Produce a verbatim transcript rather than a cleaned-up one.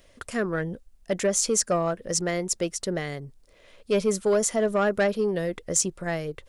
Cameron addressed his God as man speaks to man, yet his voice had a vibrating note as he prayed,